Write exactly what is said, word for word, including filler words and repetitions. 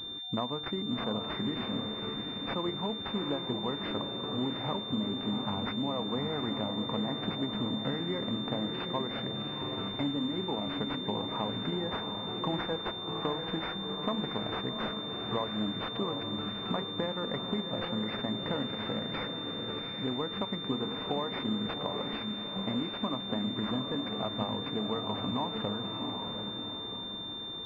novelty instead of tradition. So we hope to that the workshop would help making us more aware regarding connections between earlier and current scholarship, and enable us to explore how ideas, concepts, approaches from the classics, broadly understood, might better equip us to understand current affairs. The workshop included four senior scholars, and each one of them presented about the work of an author